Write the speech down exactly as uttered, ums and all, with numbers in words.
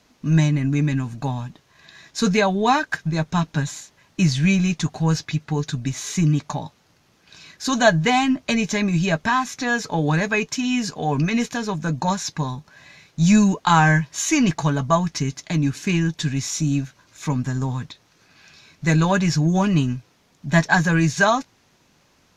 men and women of God. So their work, their purpose is really to cause people to be cynical. So that then anytime you hear pastors or whatever it is, or ministers of the gospel, you are cynical about it and you fail to receive from the Lord. The Lord is warning that as a result